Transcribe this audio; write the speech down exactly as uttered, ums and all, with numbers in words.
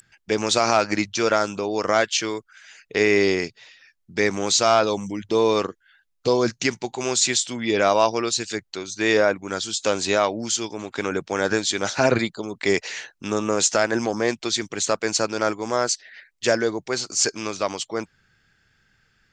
Vemos a Hagrid llorando borracho, eh, vemos a Dumbledore todo el tiempo como si estuviera bajo los efectos de alguna sustancia de abuso, como que no le pone atención a Harry, como que no, no está en el momento, siempre está pensando en algo más. Ya luego pues se- nos damos cuenta